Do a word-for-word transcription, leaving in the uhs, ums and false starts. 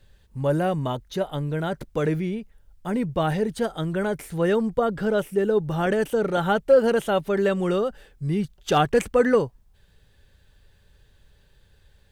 मला मागच्या अंगणात पडवी आणि बाहेरच्या अंगणात स्वयंपाकघर असलेलं भाड्याचं राहतं घर सापडल्यामुळं मी चाटच पडलो.